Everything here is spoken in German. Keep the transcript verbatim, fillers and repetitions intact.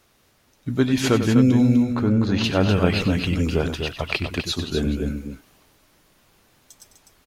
Über die Verbindung können sich alle Rechner gegenseitig Pakete zusenden.